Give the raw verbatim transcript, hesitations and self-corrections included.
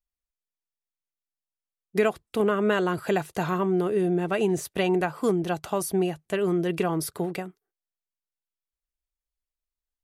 Grottorna mellan Skelleftehamn och Umeå var insprängda hundratals meter under granskogen.